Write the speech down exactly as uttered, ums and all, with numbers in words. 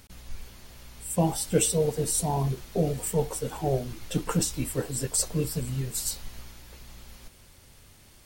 Foster sold his song "Old Folks at Home" to Christy for his exclusive use.